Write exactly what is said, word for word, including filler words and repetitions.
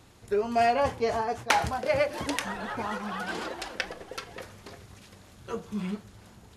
तुम्हारा क्या काम है?